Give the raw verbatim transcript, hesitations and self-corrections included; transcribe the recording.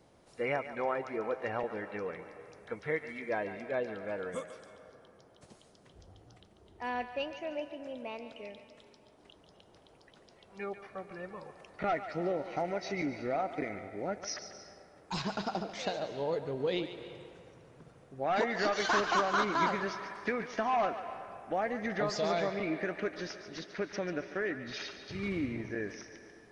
They have no idea what the hell they're doing. Compared to you guys, you guys are veterans. Uh, thanks for making me manager. No problemo. God, Khalil, how much are you dropping? What? I'm trying to lower the weight. Why are you dropping so much on me? You could just, dude, stop. Why did you drop so much on me? You could have put just, just put some in the fridge. Jesus.